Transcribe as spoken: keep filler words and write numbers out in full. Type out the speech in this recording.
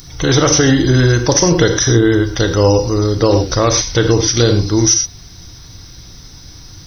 To jest raczej początek tego dołka z tego względu,